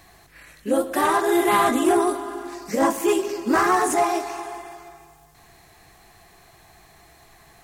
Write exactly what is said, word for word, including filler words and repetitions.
Lokale radio, Grafiek Maasdijk.